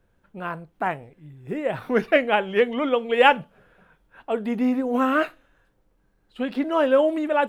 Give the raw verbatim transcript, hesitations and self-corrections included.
งานแต่งเฮียไม่ใช่งานเลี้ยงรุ่นโรงเรียนเอาดีๆดิวะช่วยคิดหน่อยแล้วมีเวลา